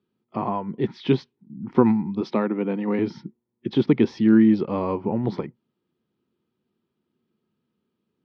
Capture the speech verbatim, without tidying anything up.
Um, it's just, from the start of it anyways, it's just like a series of almost like